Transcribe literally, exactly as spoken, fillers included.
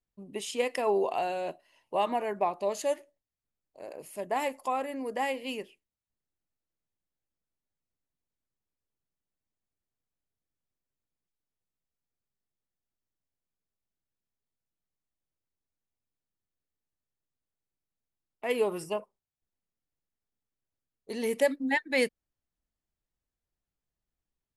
بشياكة و... آه، وقمر اربعتاشر. آه، فده هيقارن وده هيغير. ايوه بالظبط. الاهتمام بيت...